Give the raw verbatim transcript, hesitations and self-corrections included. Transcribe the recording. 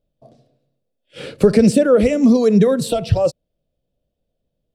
For consider him who endured such hostility